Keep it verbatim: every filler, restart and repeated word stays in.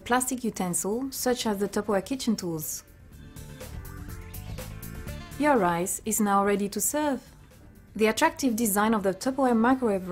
plastic utensils such as the Tupperware kitchen tools. Your rice is now ready to serve. The attractive design of the Tupperware microwave